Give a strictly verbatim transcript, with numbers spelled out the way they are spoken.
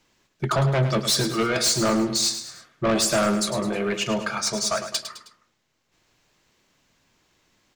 The convent of Saint Louis nuns now stands on the original castle site.